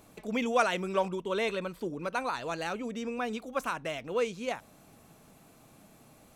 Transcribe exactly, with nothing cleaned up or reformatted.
กูไม่รู้อะไรมึงลองดูตัวเลขเลยมันศูนย์มาตั้งหลายวันแล้วอยู่ดีมึงมาอย่างงี้กูประสาทแดกนะเว้ยเฮีย